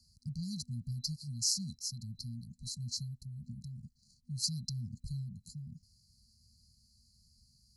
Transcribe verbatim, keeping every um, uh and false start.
obliged me by taking a seat, said D'Artagnan, pushing a chair toward Madame, who sat down, pale and calm.